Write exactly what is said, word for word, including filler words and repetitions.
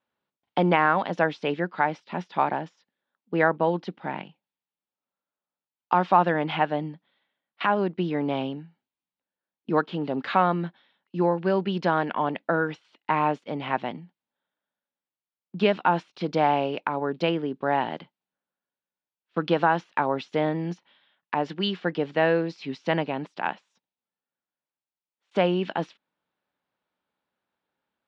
And now, as our Savior Christ has taught us, we are bold to pray. Our Father in heaven, hallowed be your name. Your kingdom come, your will be done on earth as in heaven. Give us today our daily bread. Forgive us our sins as we forgive those who sin against us. Save us